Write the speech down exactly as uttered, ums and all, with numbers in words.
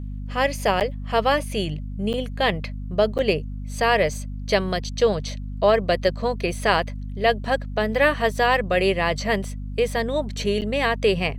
हर साल हवा सील, नीलकंठ, बगुले, सारस, चम्मचचोंच और बतखों के साथ लगभग पंद्रह हजार बड़े राजहंस इस अनूप झील में आते हैं।